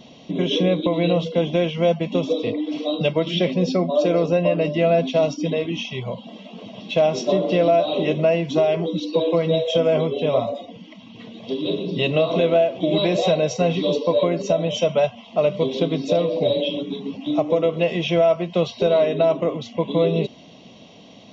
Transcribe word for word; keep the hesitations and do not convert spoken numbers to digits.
Skutečně je povinnost každé živé bytosti, neboť všechny jsou přirozeně nedílné části nejvyššího. Části těla jednají v zájmu uspokojení celého těla. Jednotlivé údy se nesnaží uspokojit sami sebe, ale potřeby celku. A podobně i živá bytost, která jedná pro uspokojení